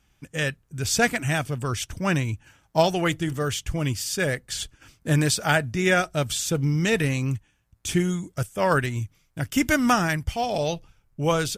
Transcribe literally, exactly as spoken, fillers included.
at the second half of verse twenty all the way through verse twenty-six, and this idea of submitting to authority. Now, keep in mind, Paul was